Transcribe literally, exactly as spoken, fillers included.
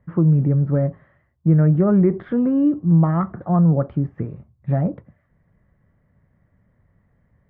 mediums where, you know, you're literally marked on what you say, right?